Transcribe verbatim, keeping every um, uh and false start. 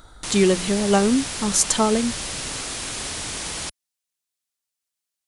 "Do you live here alone?" asked Tarling.